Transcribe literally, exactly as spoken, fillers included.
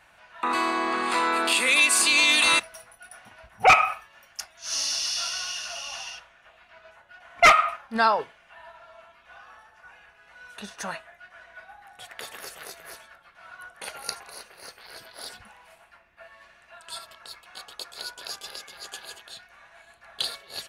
In case you did. No. Get a toy.